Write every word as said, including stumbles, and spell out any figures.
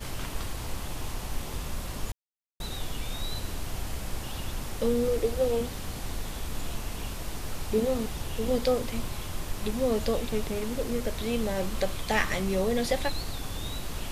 Ừ đúng rồi. Đúng rồi, đúng rồi tôi cũng thấy. Đúng rồi tôi cũng thấy thế, ví dụ như tập gym mà tập tạ nhiều ấy nó sẽ phát